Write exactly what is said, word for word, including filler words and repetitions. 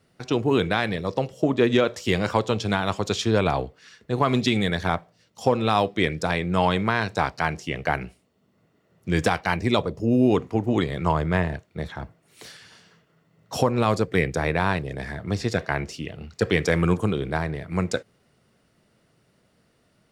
จูงผู้อื่นได้เนี่ยเราต้องพูดเยอะๆเถียงกับเขาจนชนะแล้วเขาจะเชื่อเราในความเป็นจริงเนี่ยนะครับคนเราเปลี่ยนใจน้อยมากจากการเถียงกันหรือจากการที่เราไปพูดพูดพูดอย่างนี้น้อยมากนะครับคนเราจะเปลี่ยนใจได้เนี่ยนะฮะไม่ใช่จากการเถียงจะเปลี่ยนใจมนุษย์คนอื่นได้เนี่ยมันจะ